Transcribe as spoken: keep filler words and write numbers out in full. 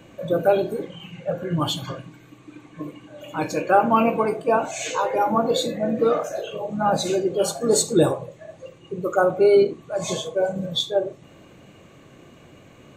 যথারীতি এপ্রিল মাসে হয়। আচ্ছা, তার মানে পরীক্ষা আগে আমাদের সিদ্ধান্ত একরকম না ছিল যেটা স্কুলে স্কুলে হবে, কিন্তু কালকে রাজ্য সরকার মিনিস্টার